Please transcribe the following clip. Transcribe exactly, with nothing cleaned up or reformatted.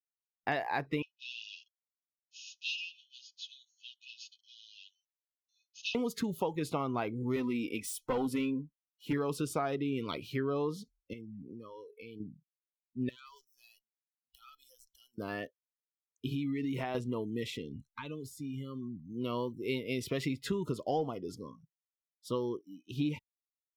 I, I think it was too focused on like really exposing hero society and like heroes, and you know, and now that Dabi has done that, he really has no mission. I don't see him, you know, and, and especially too because All Might is gone, so he